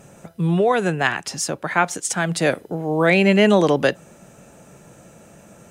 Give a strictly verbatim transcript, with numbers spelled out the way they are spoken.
more than that. So perhaps it's time to rein it in a little bit.